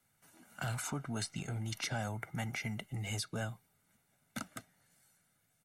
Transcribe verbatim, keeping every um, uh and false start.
Alfred was the only child mentioned in his will.